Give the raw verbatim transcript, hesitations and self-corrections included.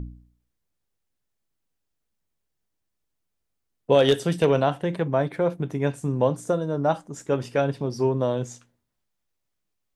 Boah, jetzt wo ich darüber nachdenke, Minecraft mit den ganzen Monstern in der Nacht ist, glaube ich, gar nicht mal so nice.